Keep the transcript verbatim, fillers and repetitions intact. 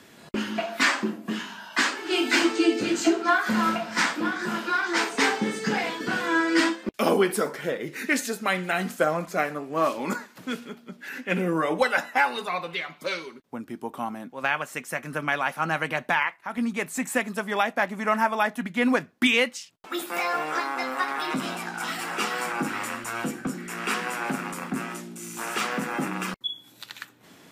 Oh, it's okay. It's just my ninth Valentine alone. In a row. Where the hell is all the damn food? When people comment, well, that was six seconds of my life I'll never get back. How can you get six seconds of your life back if you don't have a life to begin with, bitch? We still motherfucking